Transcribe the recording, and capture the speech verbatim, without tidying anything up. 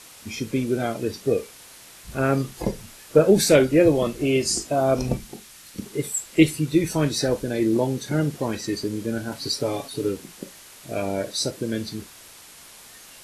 you should be without this book. Um, but also the other one is um, if if you do find yourself in a long-term crisis and you're going to have to start sort of uh, supplementing